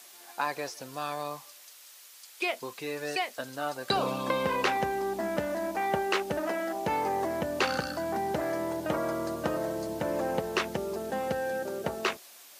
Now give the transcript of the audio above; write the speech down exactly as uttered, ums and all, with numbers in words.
I guess tomorrow Get, we'll give it set, another go. go.